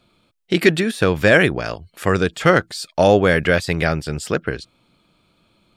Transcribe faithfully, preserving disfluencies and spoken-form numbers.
He could do so very well, for the Turks all wear dressing gowns and slippers.